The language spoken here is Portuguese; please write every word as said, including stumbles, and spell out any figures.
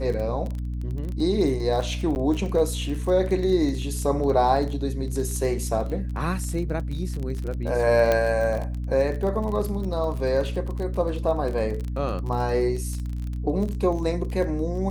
Uhum. E acho que o último que eu assisti foi aquele de Samurai de dois mil e dezesseis, sabe? Ah, sei, brabíssimo esse, brabíssimo. É... é pior que eu não gosto muito não, velho. Acho que é porque eu talvez já tava mais velho. Ah. Mas um que eu lembro que é muito